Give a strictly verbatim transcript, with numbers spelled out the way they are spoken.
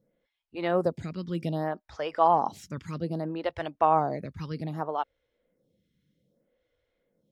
You know, they're probably going to play golf. They're probably going to meet up in a bar. They're probably going to have a lot